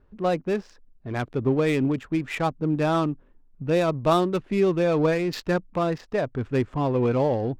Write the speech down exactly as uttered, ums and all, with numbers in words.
like this, and after the way in which we've shot them down, they are bound to feel their way step by step if they follow at all.